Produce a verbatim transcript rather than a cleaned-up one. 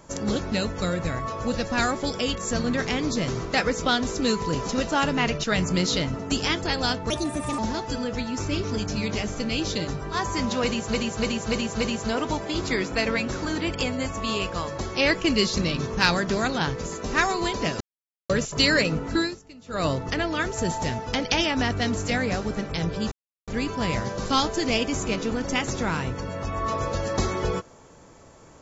Look no further. With a powerful eight-cylinder engine that responds smoothly to its automatic transmission, the anti-lock braking system will help deliver you safely to your destination. Plus, enjoy these middies, middies, middies, middies notable features that are included in this vehicle: air conditioning, power door locks, power windows, power steering, cruise control, an alarm system, an A M F M stereo with an M P three player. Call today to schedule a test drive.